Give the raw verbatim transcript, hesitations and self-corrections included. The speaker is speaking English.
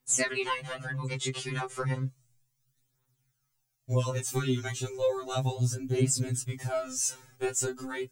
seventy-nine hundred will get you queued up for him. Well, it's funny you mentioned lower levels and basements, because that's a great